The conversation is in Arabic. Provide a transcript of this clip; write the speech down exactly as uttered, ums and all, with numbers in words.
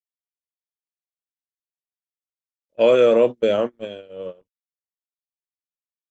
اه يا رب يا عم.